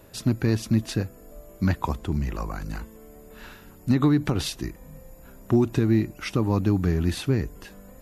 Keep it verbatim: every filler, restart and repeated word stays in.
sne pesnice, mekotu milovanja. Njegovi prsti, putevi što vode u beli svet,